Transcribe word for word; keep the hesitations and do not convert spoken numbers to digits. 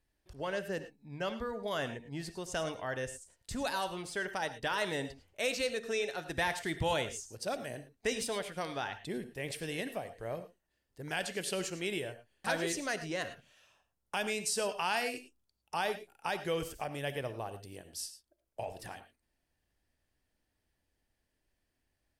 one of the number one musical selling artists, two albums certified diamond, A J McLean of the Backstreet Boys. What's up, man? Thank you so much for coming by. Dude, thanks for the invite, bro. The magic of social media. How did you see my D M? I mean, so I, I, I go, th- I mean, I get a lot of D Ms all the time.